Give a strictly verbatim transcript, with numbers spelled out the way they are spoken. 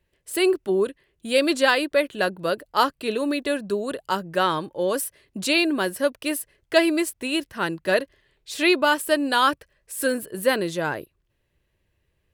سِنٛگھ پوٗر، ییٚمہِ جایہِ پیٚٹھٕ لَگ بَگ اکھ کِلومیٖٹر دوٗر اکھ گام اوس جین مذہب کِس کٔہمِس تیرتھانکر شرییاسن ناتھ سٕنٛز زینہٕ جاے۔